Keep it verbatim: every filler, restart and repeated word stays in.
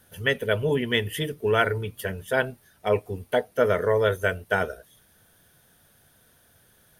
Transmetre moviment circular mitjançant el contacte de rodes dentades.